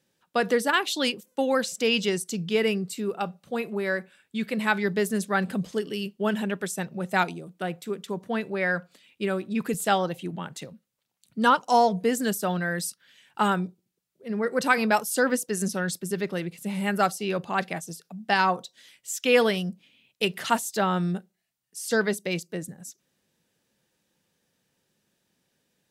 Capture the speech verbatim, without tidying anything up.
But there's actually four stages to getting to a point where you can have your business run completely one hundred percent without you, like to, to a point where, you know, you could sell it if you want to. Not all business owners, um, and we're, we're talking about service business owners specifically, because the Hands Off C E O podcast is about scaling a custom service-based business.